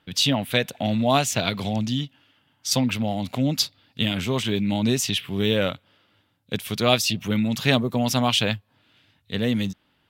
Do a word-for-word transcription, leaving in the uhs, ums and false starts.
Petit, en fait, en moi, ça a grandi sans que je m'en rende compte. Et un jour, je lui ai demandé si je pouvais euh, être photographe, s'il pouvait me montrer un peu comment ça marchait. Et là, il m'a dit